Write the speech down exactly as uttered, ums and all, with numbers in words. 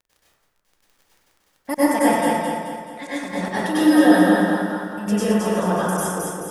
確かに、確かに、秋葉原の演じることも